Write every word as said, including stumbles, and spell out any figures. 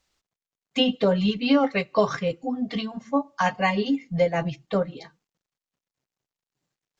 Tito Livio recoge un triunfo a raíz de la victoria.